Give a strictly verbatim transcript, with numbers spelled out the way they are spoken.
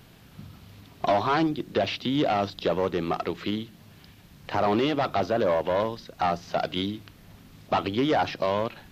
آهنگ دشتی از جواد معروفی، ترانه و غزل آواز از سعدی، بقیه اشعار